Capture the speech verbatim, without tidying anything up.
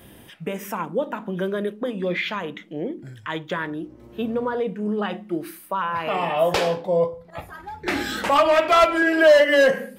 But sir, what happened when your child, hmm? mm. Ajani, he normally do like to fight. Ah, oh,